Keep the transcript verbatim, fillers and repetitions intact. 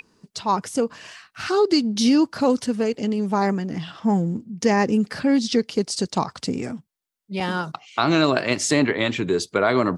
talk. So how did you cultivate an environment at home that encouraged your kids to talk to you? Yeah. I'm going to let Sandra answer this, but I want to